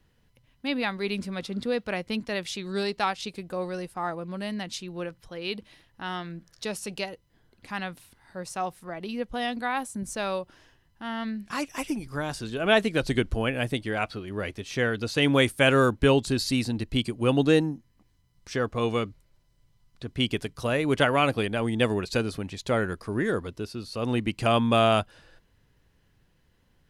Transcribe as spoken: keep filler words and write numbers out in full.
maybe I'm reading too much into it, but I think that if she really thought she could go really far at Wimbledon, that she would have played um, just to get kind of herself ready to play on grass. And so um, I, I think grass is, I mean, I think that's a good point. And I think you're absolutely right that Cher, the same way Federer builds his season to peak at Wimbledon, Sharapova to peak at the clay, which ironically, now you never would have said this when she started her career, but this has suddenly become uh,